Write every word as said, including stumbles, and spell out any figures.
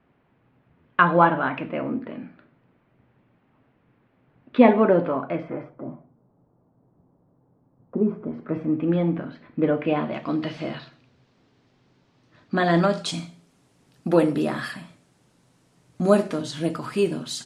Aguarda a que te unten. ¿Qué alboroto es este? Tristes presentimientos de lo que ha de acontecer. Mala noche, buen viaje. Muertos recogidos